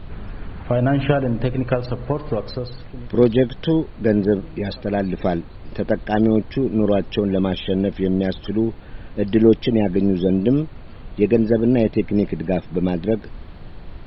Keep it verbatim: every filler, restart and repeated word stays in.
financial and technical support to access ፕሮጀክቱ ገንዘብ ያስተላልፋል ተጠቃሚዎቹ ኑሯቸውን ለማሸነፍ የሚያስችሉ እድሎችን ያገኙ ዘንድም የገንዘብና የቴክኒክ ድጋፍ በማድረግ